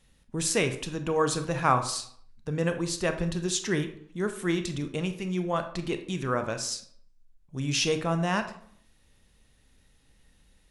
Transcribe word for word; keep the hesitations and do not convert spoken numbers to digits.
We're safe to the doors of the house. The minute we step into the street, you're free to do anything you want to get either of us. Will you shake on that?"